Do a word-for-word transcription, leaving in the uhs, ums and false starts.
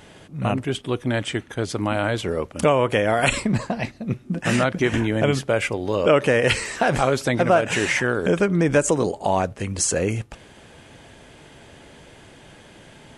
I'm just looking at you because my eyes are open. Oh, okay. All right. I'm not giving you any special look. Okay. I was thinking I thought, about your shirt. I thought maybe that's a little odd thing to say.